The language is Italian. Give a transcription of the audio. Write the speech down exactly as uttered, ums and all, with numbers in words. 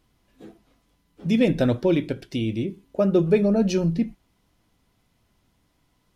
Diventano polipeptidi quando vengono aggiunti